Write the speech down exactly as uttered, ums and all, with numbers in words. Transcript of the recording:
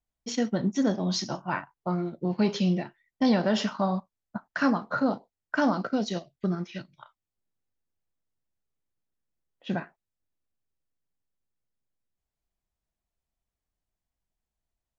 一些文字的东西的话，嗯，我会听的。但有的时候，呃看网课，看网课就不能听了，是吧？